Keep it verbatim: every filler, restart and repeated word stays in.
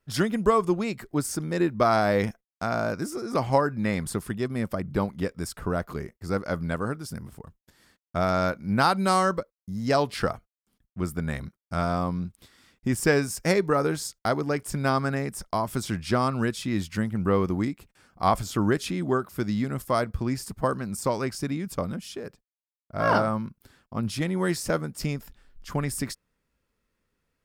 Drinking Bro of the Week was submitted by, uh, this is a hard name, so forgive me if I don't get this correctly, because I've, I've never heard this name before. Uh, Nadnarb Yeltra was the name. Um, he says, hey, brothers, I would like to nominate Officer John Ritchie as Drinking Bro of the Week. Officer Ritchie worked for the Unified Police Department in Salt Lake City, Utah. No shit. Oh. Um, on January seventeenth, twenty sixteen.